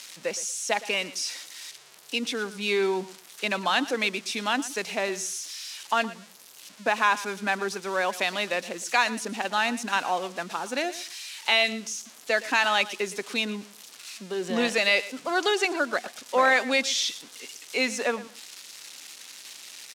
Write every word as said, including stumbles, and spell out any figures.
the second interview in a month or maybe two months that has, on behalf of members of the royal family, that has gotten some headlines, not all of them positive. And they're kind of like, is the queen losing, losing it. it or losing her grip? Right. Or which is a